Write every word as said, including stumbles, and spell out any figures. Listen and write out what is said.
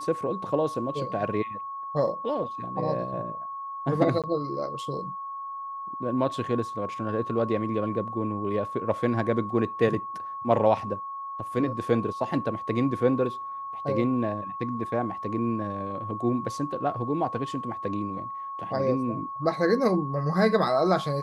صفر قلت خلاص الماتش اه بتاع الريال. اه خلاص يعني خلاص آه، ربنا خلق برشلونة. الماتش خلص لبرشلونه، لقيت الواد يمين جمال جاب جون ورافينها جاب الجون الثالث مره واحده. طب فين اه الديفندرز؟ صح انت محتاجين ديفندرز، ايوه محتاجين آه، محتاج دفاع، محتاجين آه، هجوم، بس انت لا هجوم ما اعتقدش انتوا محتاجينه يعني، انتوا ايوه فاهم. محتاجين محتاجين مهاجم على الاقل عشان